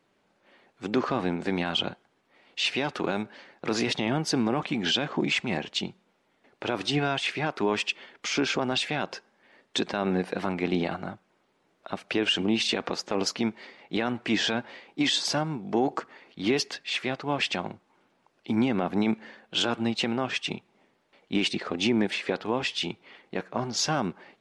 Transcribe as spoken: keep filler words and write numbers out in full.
W duchowym wymiarze, światłem rozjaśniającym mroki grzechu i śmierci. Prawdziwa światłość przyszła na świat, czytamy w Ewangelii Jana. A w pierwszym liście apostolskim Jan pisze, iż sam Bóg jest światłością i nie ma w nim żadnej ciemności. Jeśli chodzimy w światłości, jak On sam